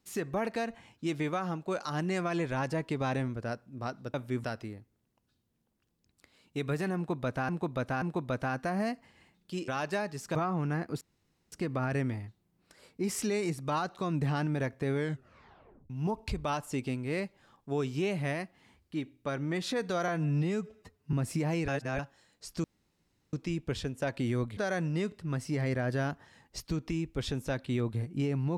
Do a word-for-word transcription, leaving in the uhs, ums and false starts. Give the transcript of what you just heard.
इससे बढ़कर ये विवाह हमको आने वाले राजा के बारे में बता बता बताती है। ये भजन हमको बता हमको बता हमको बताता है कि राजा जिसका विवाह होना है उसके बारे में है। इसलिए इस बात को हम ध्यान में रखते हुए मुख्य बात सीखेंगे, वो ये है कि परमेश्वर द्वारा नियुक्त मसीहाई राजा स्तुति प्रशंसा की योग्य द्वारा नियुक्त मसीहाई राजा स्तुति प्रशंसा की योग्य है। ये मुख्य